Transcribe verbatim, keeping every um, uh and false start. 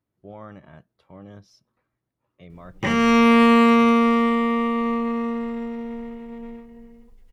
Born at Tournus, a market.